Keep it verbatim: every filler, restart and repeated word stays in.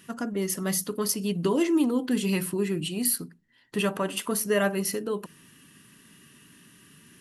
na cabeça. Mas se tu conseguir dois minutos de refúgio disso, tu já pode te considerar vencedor.